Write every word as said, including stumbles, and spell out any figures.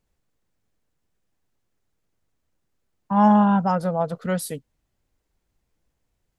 아, 맞아, 맞아. 그럴 수 있.